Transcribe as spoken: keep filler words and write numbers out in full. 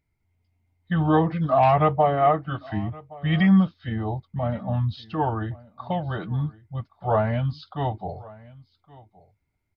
He wrote an autobiography, Beating the Field, My Own Story, co-written with Brian Scoville.